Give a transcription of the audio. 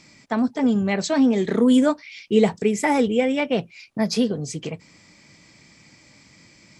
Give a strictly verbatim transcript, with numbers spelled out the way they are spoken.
estamos tan inmersos en el ruido y las prisas del día a día que, no chicos, ni siquiera